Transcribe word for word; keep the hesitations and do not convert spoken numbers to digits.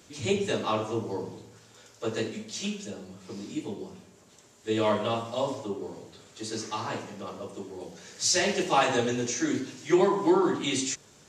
take them out of the world, but that you keep them from the evil one. They are not of the world, just as I am not of the world. Sanctify them in the truth. Your word is true.